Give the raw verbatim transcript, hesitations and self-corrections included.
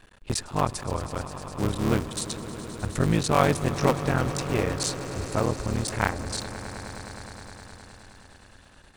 His heart, however, was loosed, and from his eyes there dropped down tears and fell upon his hands.